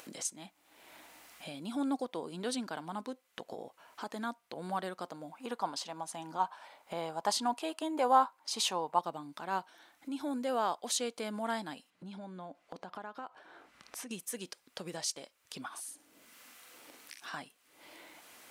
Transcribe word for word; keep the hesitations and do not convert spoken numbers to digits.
んですね。えー、日本のことをインド人から学ぶとこうはてなと思われる方もいるかもしれませんが、えー、私の経験では師匠バガバンから日本では教えてもらえない日本のお宝が次々と飛び出してきます。はい、